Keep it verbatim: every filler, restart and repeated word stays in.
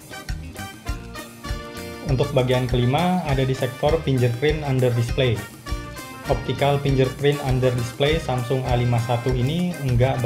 Untuk bagian kelima ada di sektor fingerprint under display. Optical fingerprint under display Samsung A lima puluh satu ini enggak